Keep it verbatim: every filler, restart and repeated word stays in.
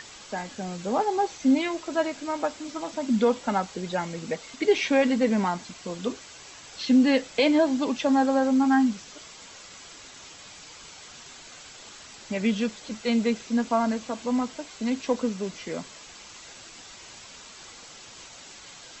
tane kanadı var ama sineğe o kadar yakından baktığımız zaman sanki dört kanatlı bir canlı gibi. Bir de şöyle de bir mantık kurdum. Şimdi en hızlı uçan aralarından hangisi? Ya vücut kitle indeksini falan hesaplamazsak sinek çok hızlı uçuyor.